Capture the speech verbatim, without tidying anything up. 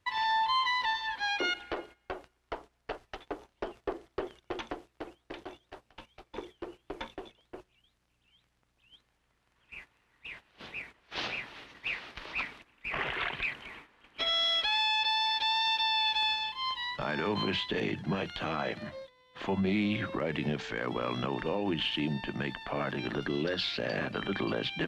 I'd overstayed my time. For me, writing a farewell note always seemed to make parting a little less sad, a little less difficult.